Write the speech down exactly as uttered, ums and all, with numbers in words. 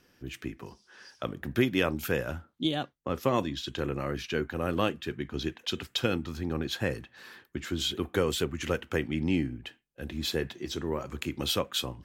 Irish people. I mean, completely unfair. Yeah. My father used to tell an Irish joke, and I liked it because it sort of turned the thing on its head, which was, a girl said, would you like to paint me nude? And he said, is it all right if I keep my socks on?